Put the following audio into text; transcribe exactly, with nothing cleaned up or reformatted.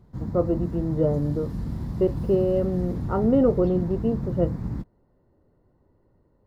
proprio dipingendo, perché mh, almeno con il dipinto, cioè